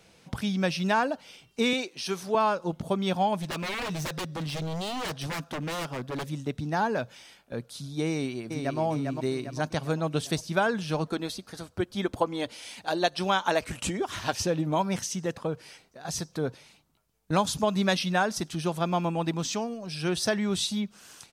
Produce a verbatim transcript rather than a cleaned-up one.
prix Imaginal. Et je vois au premier rang, évidemment, Elisabeth Belgenini, adjointe au maire de la ville d'Épinal, euh, qui est évidemment une des intervenants de ce festival. Je reconnais aussi Christophe Petit, le premier, l'adjoint à la culture. Absolument. Merci d'être à cet lancement d'Imaginal. C'est toujours vraiment un moment d'émotion. Je salue aussi